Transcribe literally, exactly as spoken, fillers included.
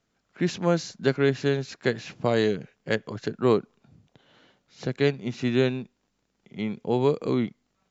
Christmas decorations catch fire at Orchard Road second incident in over a week